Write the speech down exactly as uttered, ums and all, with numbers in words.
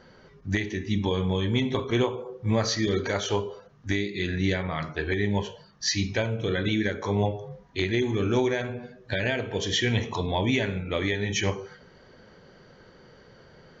de este tipo de movimientos, pero no ha sido el caso del día martes. Veremos si tanto la libra como el euro logran ganar posiciones como habían, lo habían hecho